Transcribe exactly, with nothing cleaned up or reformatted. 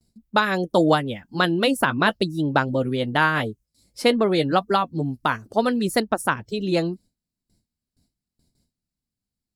บางตัวเนี่ยมันไม่สามารถไปยิงบางบริเวณได้เช่นบริเวณรอบๆมุมปากเพราะมันมีเส้นประสาทที่เลี้ยง